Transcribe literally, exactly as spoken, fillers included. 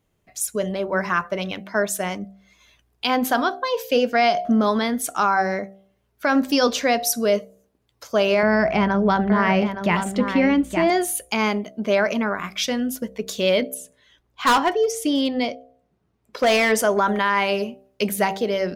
when they were happening in person. And some of my favorite moments are from field trips with player and alumni and guest alumni appearances guest. and their interactions with the kids. How have you seen players, alumni, executives